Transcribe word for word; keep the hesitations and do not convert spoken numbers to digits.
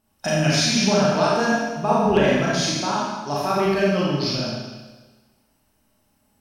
En Narcís Bonaplata va voler emancipar la fàbrica andalusa.